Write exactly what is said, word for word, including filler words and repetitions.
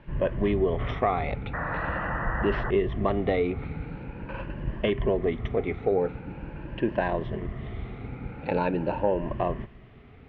but we will try it. This is Monday, April the twenty-fourth, two thousand, and I'm in the home of